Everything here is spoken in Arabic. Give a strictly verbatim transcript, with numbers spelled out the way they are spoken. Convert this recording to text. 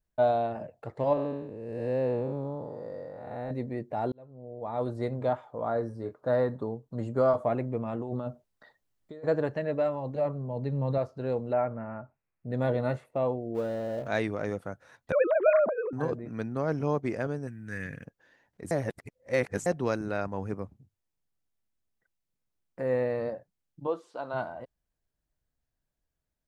كطالب آآ عادي بيتعلّم وعاوز ينجح وعايز يجتهد ومش بيقف عليك بمعلومة. في دكاترة تانية بقى مواضيع واخدين الموضوع على صدرهم، لأ أنا دماغي ناشفة و أيوه، أيوه فعلًا. طب الحاجة نوع دي. من النوع اللي هو بيآمن إن جسد والّا موهبة؟ آآ بُص أنا